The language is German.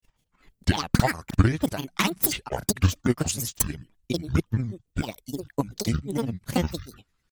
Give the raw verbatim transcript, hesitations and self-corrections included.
Der Park bildet ein einzigartiges Ökosystem inmitten der ihn umgebenden Prärie.